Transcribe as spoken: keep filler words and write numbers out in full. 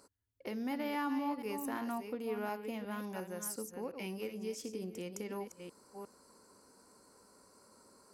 Emmere ya muwogo esaana okuliirwako enva nga za ssupu engeri gye kiri nti etera